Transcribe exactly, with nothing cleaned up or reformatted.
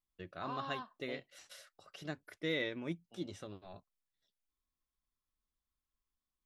というか、あんま入っああ、てえ、こきなくて、もう一気にその、